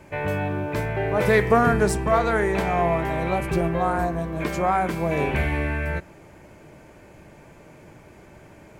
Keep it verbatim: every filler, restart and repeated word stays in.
But they burned his brother, you know, and they left him lying in the driveway.